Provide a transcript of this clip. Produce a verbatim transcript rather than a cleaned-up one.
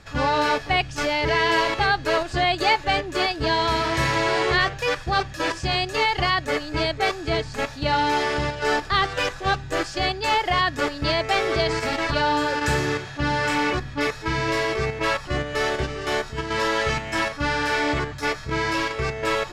Chłopek się radował, że je będzie jadł, a ty, chłopu, się nie raduj, nie będziesz ich jadł. A ty, chłopu, się nie raduj, nie będziesz ich jadł.